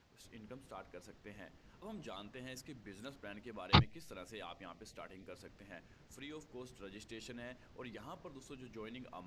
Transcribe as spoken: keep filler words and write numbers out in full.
Income start कर सकते हैं। अब हम जानते हैं इसके बिजनेस प्लान के बारे में, किस तरह से आप यहाँ पे स्टार्टिंग कर सकते हैं। फ्री ऑफ कॉस्ट रजिस्ट्रेशन है और यहाँ पर दोस्तों जो ज्वाइनिंग